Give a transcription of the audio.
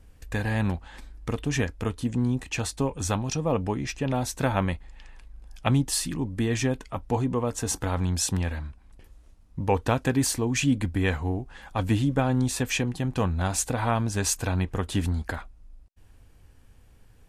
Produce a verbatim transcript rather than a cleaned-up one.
v terénu, protože protivník často zamořoval bojiště nástrahami a mít sílu běžet a pohybovat se správným směrem. Bota tedy slouží k běhu a vyhýbání se všem těmto nástrahám ze strany protivníka.